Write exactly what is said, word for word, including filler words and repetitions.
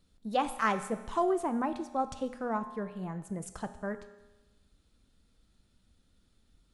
Yes, I suppose I might as well take her off your hands, Miss Cuthbert.